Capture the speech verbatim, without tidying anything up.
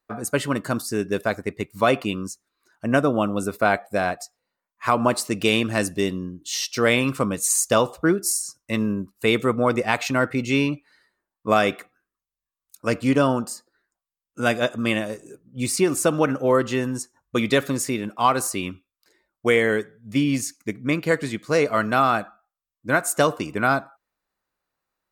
especially when it comes to the fact that they picked Vikings, another one was the fact that how much the game has been straying from its stealth roots in favor of more of the action R P G. Like, like you don't, like, I mean, uh, you see it somewhat in Origins, but you definitely see it in Odyssey, where these, the main characters you play are not, they're not stealthy. They're not,